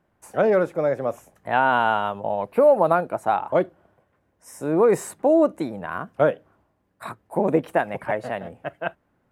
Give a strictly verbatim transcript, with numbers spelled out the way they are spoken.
はい、よろしくお願いします。いやもう今日もなんかさ、はい、すごいスポーティーな格好できたね会社に